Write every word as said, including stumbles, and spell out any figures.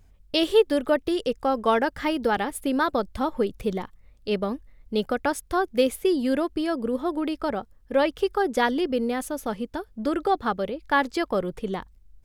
ଏହି ଦୁର୍ଗଟି ଏକ ଗଡ଼଼ଖାଇ ଦ୍ୱାରା ସୀମାବଦ୍ଧ ହୋଇଥିଲା ଏବଂ ନିକଟସ୍ଥ ଦେଶୀ ୟୁରୋପୀୟ ଗୃହଗୁଡ଼ିକର ରୈଖିକ ଜାଲି ବିନ୍ୟାସ ସହିତ ଦୁର୍ଗ ଭାବରେ କାର୍ଯ୍ୟ କରୁଥିଲା ।